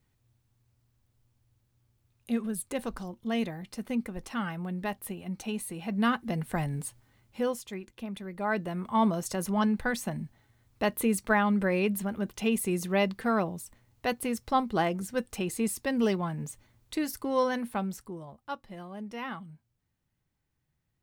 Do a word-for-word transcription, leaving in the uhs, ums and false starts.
It was difficult later to think of a time when Betsy and Tacy had not been friends. Hill Street came to regard them almost as one person. Betsy's brown braids went with Tacy's red curls, Betsy's plump legs with Tacy's spindly ones, to school and from school, uphill and down.